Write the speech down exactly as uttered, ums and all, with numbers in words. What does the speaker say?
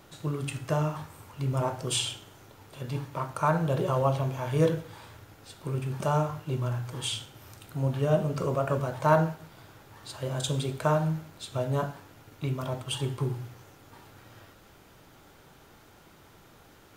sepuluh juta lima ratus. Jadi pakan dari awal sampai akhir sepuluh juta lima ratus. Kemudian untuk obat-obatan saya asumsikan sebanyak lima ratus ribu.